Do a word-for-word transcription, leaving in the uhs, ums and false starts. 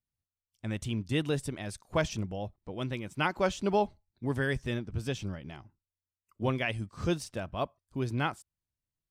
And the team did list him as questionable, but one thing that's not questionable, we're very thin at the position right now. One guy who could step up, who is not